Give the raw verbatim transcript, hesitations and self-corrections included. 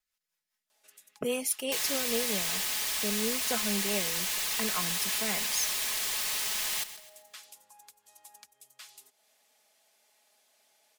They escaped to Romania, then moved to Hungary and on to France.